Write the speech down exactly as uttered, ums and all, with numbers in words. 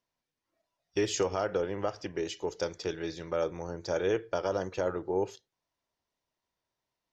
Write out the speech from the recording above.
یه شوهر داریم وقتی بهش گفتم تلویزیون برات مهمتره بغلم کرد و گفت